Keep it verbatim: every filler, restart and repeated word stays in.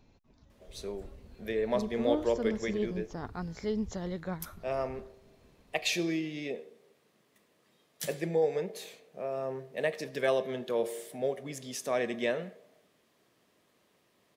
So there must be more appropriate way to do this. А наследница олигарха. Um, actually, at the moment, um, an active development of Malt whiskey started again.